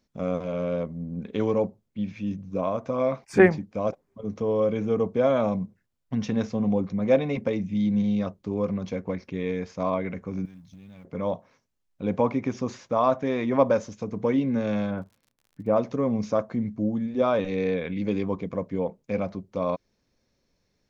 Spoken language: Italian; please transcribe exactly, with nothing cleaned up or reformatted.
ehm, europeizzata, Sì, in città molto resa europea, non ce ne sono molti. Magari nei paesini attorno c'è qualche sagra e cose del genere, però le poche che sono state, io vabbè sono stato poi in, eh, più che altro un sacco in Puglia e lì vedevo che proprio era tutta